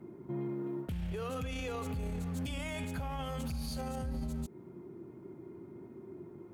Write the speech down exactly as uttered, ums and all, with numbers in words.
You'll be okay. Here comes the sun.